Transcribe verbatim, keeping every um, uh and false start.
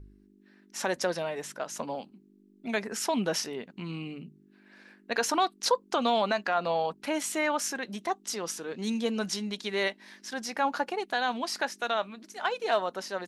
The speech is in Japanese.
されちゃうじゃないですか。その、なんか損だし、うん。なんかそのちょっとの、なんかあの、訂正をする、リタッチをする人間の人力で、それ時間をかけれたら、もしかしたら、別にアイディアは私は別